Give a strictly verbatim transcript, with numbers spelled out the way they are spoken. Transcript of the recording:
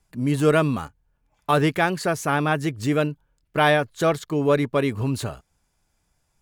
मिजोरममा, अधिकांश सामाजिक जीवन प्रायः चर्चको वरिपरि घुम्छ।